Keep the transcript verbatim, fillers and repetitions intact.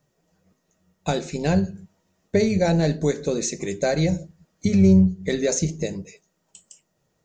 Al final, Pei gana el puesto de secretaria y Lin el de asistente.